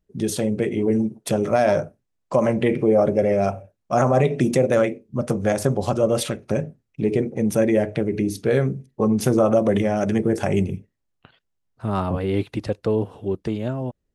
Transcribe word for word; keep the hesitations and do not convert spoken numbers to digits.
जिस टाइम पे इवेंट चल रहा है कमेंटेट कोई और करेगा। और हमारे एक टीचर थे भाई, मतलब वैसे बहुत ज्यादा स्ट्रिक्ट थे, लेकिन इन सारी एक्टिविटीज पे उनसे ज्यादा बढ़िया आदमी कोई था ही नहीं। हाँ भाई, एक टीचर तो होते ही हैं,